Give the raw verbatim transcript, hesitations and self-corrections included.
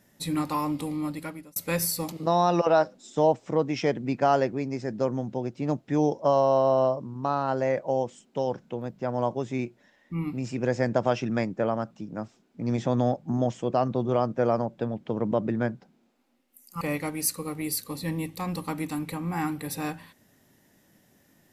Sì, una tantum, ti capita spesso? No, allora soffro di cervicale, quindi se dormo un pochettino più eh, male o storto, mettiamola così, Mm. mi si presenta facilmente la mattina. Quindi mi sono mosso tanto durante la notte, molto probabilmente. Ok, capisco, capisco. Sì, ogni tanto capita anche a me, anche se